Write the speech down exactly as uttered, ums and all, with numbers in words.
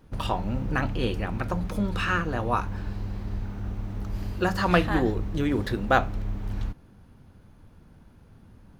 ของนางเอกอะมันต้องพุ่งพลาดแล้วอะแล้วทำไมอยู่อยู่ๆถึงแบบ